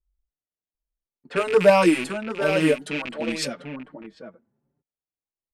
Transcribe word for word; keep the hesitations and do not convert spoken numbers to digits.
Turn the value. Turn the value up to one twenty-seven.